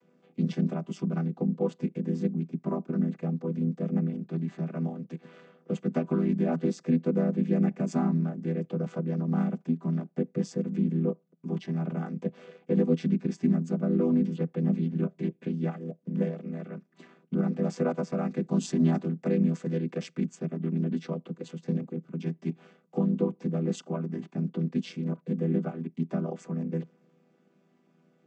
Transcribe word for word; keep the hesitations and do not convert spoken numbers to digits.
incentrato su brani composti ed eseguiti proprio nel campo di internamento di Ferramonti. Lo spettacolo è ideato e scritto da Viviana Casam, diretto da Fabiano Marti, con Peppe Servillo, voce narrante, e le voci di Cristina Zavalloni, Giuseppe Naviglio e Eyal Lerner. Durante la serata sarà anche consegnato il premio Federica Spitzer duemiladiciotto, che sostiene quei progetti condotti dalle scuole del Canton Ticino e delle valli italofone del